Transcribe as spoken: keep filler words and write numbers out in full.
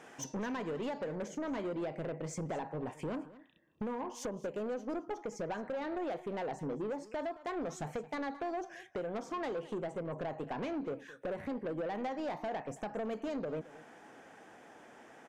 una mayoría, pero no es una mayoría que represente a la población. No, son pequeños grupos que se van creando y al final las medidas que adoptan nos afectan a todos, pero no son elegidas democráticamente. Por ejemplo, Yolanda Díaz, ahora que está prometiendo